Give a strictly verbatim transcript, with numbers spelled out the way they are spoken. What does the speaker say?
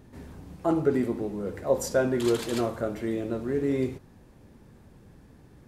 Unbelievable work, outstanding work in our country, and a really